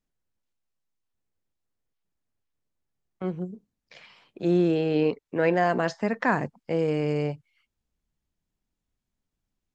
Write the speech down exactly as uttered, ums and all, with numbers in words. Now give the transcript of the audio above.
Ujú. Y no hay nada más cerca. Eh,